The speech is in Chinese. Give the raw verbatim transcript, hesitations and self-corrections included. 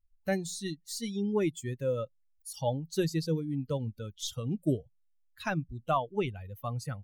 但是是因为觉得从这些社会运动的成果看不到未来的方向，